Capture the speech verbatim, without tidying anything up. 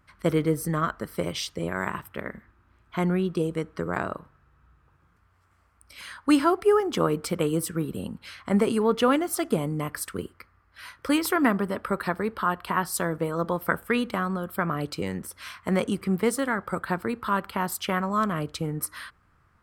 that it is not the fish they are after. Henry David Thoreau. We hope you enjoyed today's reading and that you will join us again next week. Please remember that Procovery podcasts are available for free download from iTunes and that you can visit our Procovery podcast channel on iTunes